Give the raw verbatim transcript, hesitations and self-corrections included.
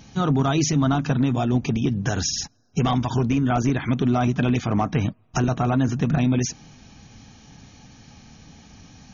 और बुराई से मना करने वालों के लिए दर्स। इमाम फखरुद्दीन राजी रहमतुल्लाहि तआला फरमाते हैं, अल्लाह ताला ने हज़रत इब्राहीम अलैहि